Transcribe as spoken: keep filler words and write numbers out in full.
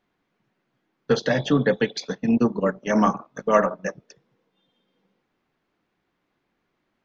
The statue depicts the Hindu god Yama, the god of death.